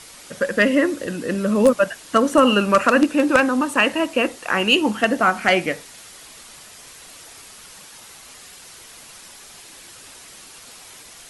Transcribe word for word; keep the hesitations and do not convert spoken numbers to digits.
ف فاهم؟ ال اللي هو بدأت توصل للمرحلة دي، فهمت بقى إن هُم ساعتها كانت عينيهم خدِت على الحاجة.